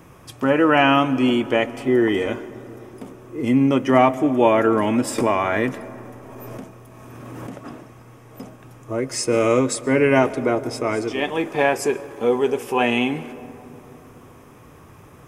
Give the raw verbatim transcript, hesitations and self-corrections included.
Spread around the bacteria in the drop of water on the slide, like so. Spread it out to about the size of it. Gently pass it over the flame.